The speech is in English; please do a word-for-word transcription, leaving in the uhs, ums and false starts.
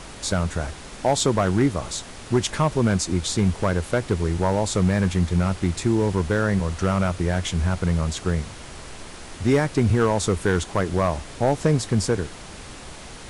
soundtrack, also by Rivas, which complements each scene quite effectively while also managing to not be too overbearing or drown out the action happening on screen. The acting here also fares quite well, all things considered.